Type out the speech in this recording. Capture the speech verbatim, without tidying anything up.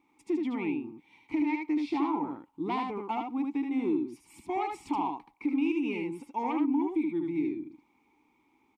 to dream. Connect the shower, lather up with the news, sports talk, comedians, or movie reviews.